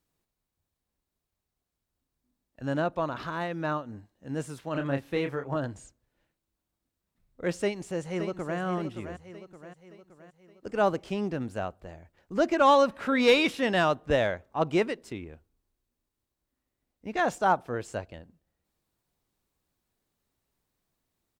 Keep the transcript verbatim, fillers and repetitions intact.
And then up on a high mountain, and this is one of my favorite ones, where Satan says, hey, look around you. Look at all the kingdoms out there. Look at all of creation out there. I'll give it to you. You got to stop for a second.